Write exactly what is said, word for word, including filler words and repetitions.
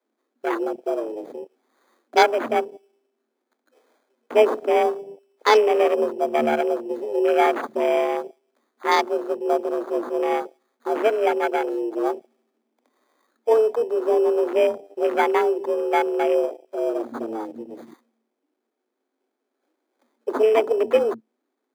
yapmaktadır. Tabii tıpkı annelerimiz, dedelerimiz bizi üniversite, hafızlık medresesine hazırlamadan önce uyku düzenimizi ve zaman kullanmayı öğrettiler bize. İçindeki bütün